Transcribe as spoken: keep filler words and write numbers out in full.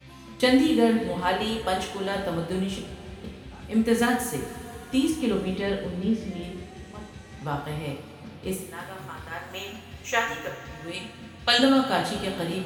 चंडीगढ़ मोहाली पंचकुला तमद्दुनी इम्तिजाज से तीस किलोमीटर उन्नीस मील वाक़ है। इस नागा ख़ानदान में शादी करते हुए पल्लवा काची के करीब